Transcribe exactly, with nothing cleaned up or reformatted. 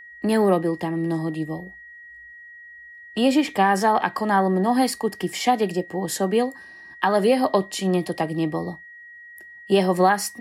Neurobil tam mnoho divov. Ježiš kázal a konal mnohé skutky všade, kde pôsobil, ale v jeho otčine to tak nebolo. Jeho vlast